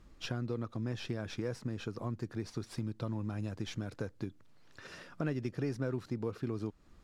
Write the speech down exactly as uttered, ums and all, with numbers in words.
Sándornak a Messiási eszme és az Antikrisztus című tanulmányát ismertettük. A negyedik részben Ruf Tibor filozóf